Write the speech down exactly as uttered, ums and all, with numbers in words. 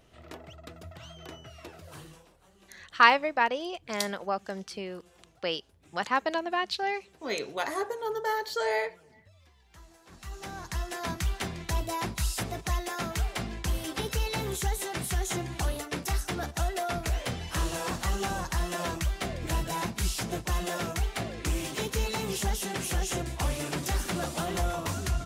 Hi everybody, and welcome to... Wait, what happened on The Bachelor? Wait, what happened on The Bachelor?